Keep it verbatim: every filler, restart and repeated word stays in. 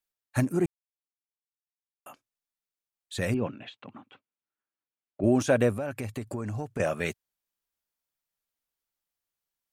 Hän yritti. Se ei onnistunut. Kuun säde välkehti kuin hopea veti.